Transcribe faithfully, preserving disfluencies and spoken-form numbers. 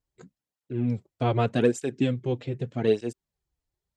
Mm, para matar este tiempo, ¿qué te parece?